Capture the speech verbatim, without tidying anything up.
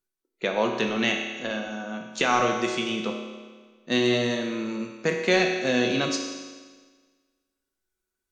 che a volte non è eh, chiaro e definito, ehm, perché eh, innanzitutto